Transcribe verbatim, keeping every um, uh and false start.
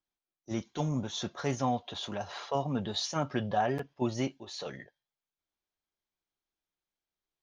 Les tombes se présentent sous la forme de simples dalles posées au sol.